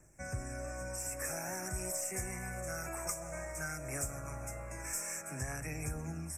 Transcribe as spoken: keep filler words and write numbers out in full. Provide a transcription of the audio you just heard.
시간이 지나고 나면 나를 용서